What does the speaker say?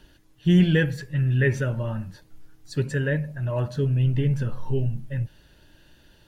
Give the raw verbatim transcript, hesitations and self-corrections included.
He lives in Les Avants, Switzerland and also maintains a home in